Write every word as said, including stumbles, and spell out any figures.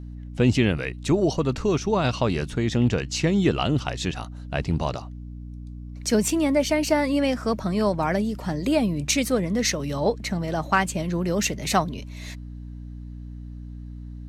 分析认为，九五后的特殊爱好也催生着千亿蓝海市场。来听报道。九七年的珊珊因为和朋友玩了一款恋与制作人的手游，成为了花钱如流水的少女。